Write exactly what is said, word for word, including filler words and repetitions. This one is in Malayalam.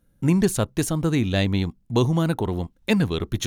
നിന്റെ സത്യസന്ധതയില്ലായ്മയും ബഹുമാനക്കുറവും എന്നെ വെറുപ്പിച്ചു.